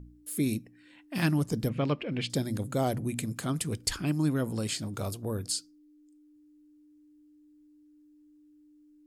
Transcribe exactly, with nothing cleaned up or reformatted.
feet, and with a developed understanding of God, we can come to a timely revelation of God's words.